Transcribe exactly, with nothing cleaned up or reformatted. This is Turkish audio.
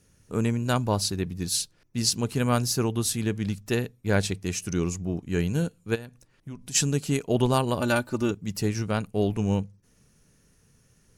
öneminden bahsedebiliriz. Biz Makine Mühendisleri Odası ile birlikte gerçekleştiriyoruz bu yayını ve yurt dışındaki odalarla alakalı bir tecrüben oldu mu?